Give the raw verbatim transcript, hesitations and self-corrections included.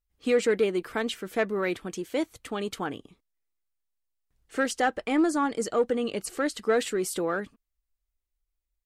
Here's your Daily Crunch for February twenty-fifth, twenty twenty. First up, Amazon is opening its first grocery store.